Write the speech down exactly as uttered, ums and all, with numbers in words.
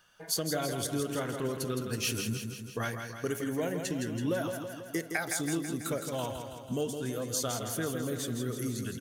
Some guys are still trying to throw it to the left. They shouldn't, right? But if you're running to your left, it absolutely cuts off most of the other side of the field and makes it real easy to do.